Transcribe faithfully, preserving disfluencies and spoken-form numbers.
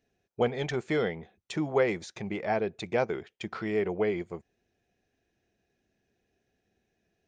When interfering, two waves can be added together to create a wave of